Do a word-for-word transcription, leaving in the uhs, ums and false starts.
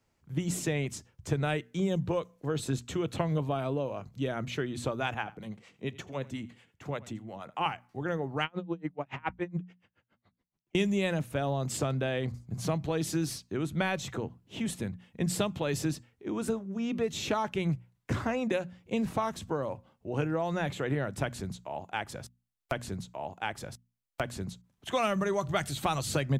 the Saints tonight. Ian Book versus Tua Tagovailoa. Yeah, I'm sure you saw that happening in twenty twenty-one. All right, we're going to go around the league. What happened in the N F L on Sunday? In some places, it was magical. Houston. In some places, it was a wee bit shocking, kind of, in Foxborough. We'll hit it all next right here on Texans All Access. Texans All Access. Texans. What's going on, everybody? Welcome back to this final segment